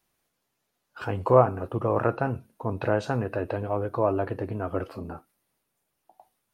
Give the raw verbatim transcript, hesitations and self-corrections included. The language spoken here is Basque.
Jainkoa natura horretan kontraesan eta etengabeko aldaketekin agertzen da.